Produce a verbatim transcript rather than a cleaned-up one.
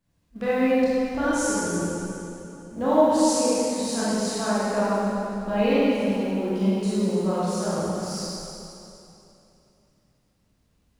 Very possibly. No one seeks to satisfy God by anything we can do of ourselves.